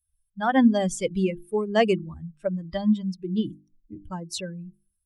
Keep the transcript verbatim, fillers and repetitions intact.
"Not unless it be a four-legged one from the dungeons beneath," replied Surrey.